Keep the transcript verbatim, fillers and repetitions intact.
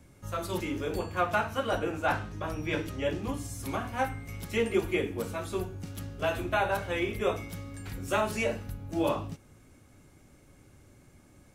Samsung thì với một thao tác rất là đơn giản bằng việc nhấn nút Smart Hub trên điều khiển của Samsung là chúng ta đã thấy được giao diện của